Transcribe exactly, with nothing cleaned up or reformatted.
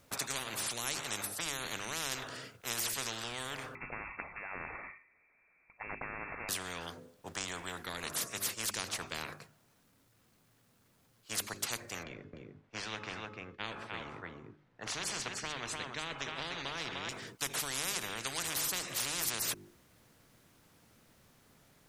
to go out in flight and in fear and run is for the Lord Israel will be your rear guard. It's, it's, he's got your back. He's protecting you. He's looking, looking out for you, for you. And so this is the promise that God, the Almighty, the Creator, the one who sent Jesus